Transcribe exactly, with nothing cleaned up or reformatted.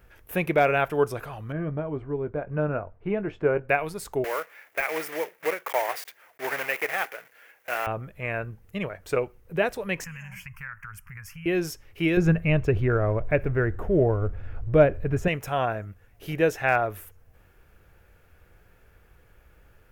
think about it afterwards like, oh man, that was really bad. No, no, he understood that was the score. That was what, what it cost. We're going to make it happen. Um, and anyway, so that's what makes him an interesting character, is because he is, he is an anti-hero at the very core, but at the same time, he does have